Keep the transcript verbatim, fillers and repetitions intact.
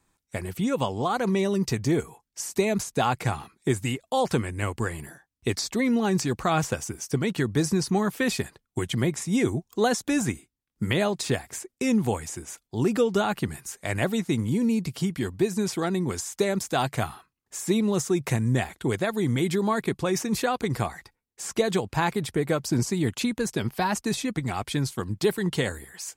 And if you have a lot of mailing to do, Stamps dot com is the ultimate no-brainer. It streamlines your processes to make your business more efficient, which makes you less busy. Mail checks, invoices, legal documents, and everything you need to keep your business running with Stamps dot com. Seamlessly connect with every major marketplace and shopping cart. Schedule package pickups and see your cheapest and fastest shipping options from different carriers.